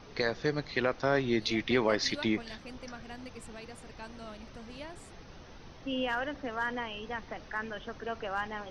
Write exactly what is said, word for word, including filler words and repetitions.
Cafe में खेला था ये GTA vice city. ¿Con la gente más grande que se va a ir acercando en estos días? Sí, ahora se van a ir acercando, yo creo que van a